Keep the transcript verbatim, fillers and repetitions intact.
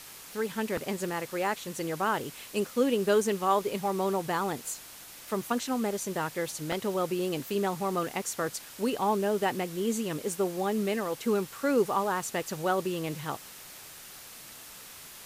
three hundred enzymatic reactions in your body, including those involved in hormonal balance. From functional medicine doctors to mental well-being and female hormone experts, we all know that magnesium is the one mineral to improve all aspects of well-being and health.